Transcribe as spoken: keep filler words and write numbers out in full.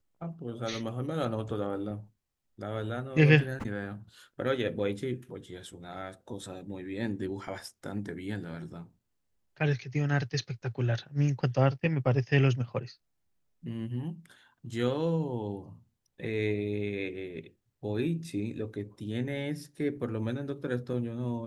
Ah, pues a lo mejor me lo anoto, la verdad. La verdad no, no tenía ni idea. Pero oye, Boichi, Boichi es una cosa muy bien, dibuja bastante bien, la verdad. Claro, es que tiene un arte espectacular. A mí, en cuanto a arte, me parece de los mejores. Ujú. Yo, eh, Boichi, lo que tiene es que, por lo menos en Doctor Stone, yo no